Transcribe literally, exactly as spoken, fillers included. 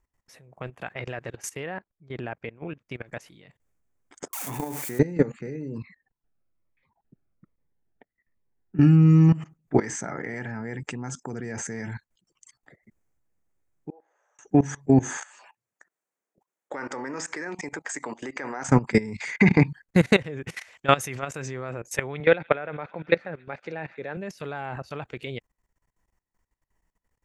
Se encuentra en la tercera y en la penúltima casilla. Ok, ok. Mm, pues a ver, a ver, ¿qué más podría ser? Uf, uf. Cuanto menos quedan, siento que se complica más, aunque... No, sí pasa, sí pasa. Según yo, las palabras más complejas, más que las grandes, son las, son las pequeñas.